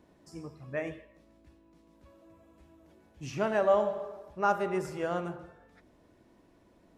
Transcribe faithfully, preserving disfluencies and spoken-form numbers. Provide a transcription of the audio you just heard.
cima também. Janelão na veneziana.